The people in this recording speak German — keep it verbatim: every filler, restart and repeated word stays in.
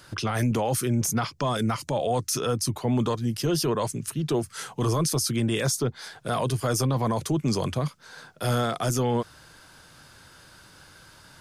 kleinen Dorf ins Nachbar, in Nachbarort äh, zu kommen und dort in die Kirche oder auf den Friedhof oder sonst was zu gehen. Der erste äh, autofreie Sonntag war noch Totensonntag. Äh, also